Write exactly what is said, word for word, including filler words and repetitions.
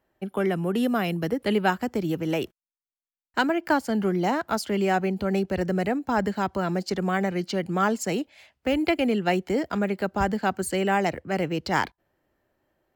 மேற்கொள்ள முடியுமா என்பது தெளிவாக தெரியவில்லை. அமெரிக்கா சென்றுள்ள ஆஸ்திரேலியாவின் துணை பிரதமரும் பாதுகாப்பு அமைச்சருமான ரிச்சர்ட் மால்ஸை பென்டகனில் வைத்து அமெரிக்க பாதுகாப்பு செயலாளர் வரவேற்றார்.